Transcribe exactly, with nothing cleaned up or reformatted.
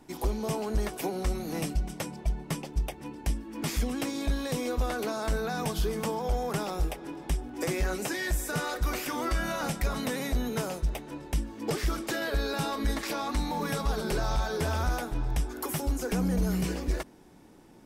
Ikwema unipuni Shulile ya malala wa shivona E anzisa kushula kamina Ushutela minchamu ya malala Kufunza kamina